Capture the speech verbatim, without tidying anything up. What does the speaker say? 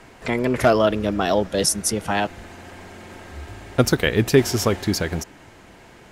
Okay, I'm gonna try loading in my old base and see if I have... That's okay, it takes us like two seconds.